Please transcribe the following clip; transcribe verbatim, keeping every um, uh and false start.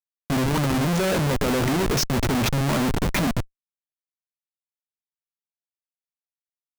Die Mona Lisa in der Galerie ist natürlich nur eine Kopie.